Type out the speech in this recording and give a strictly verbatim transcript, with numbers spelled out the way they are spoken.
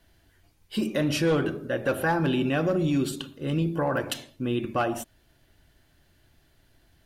He ensured that the family never used any product made by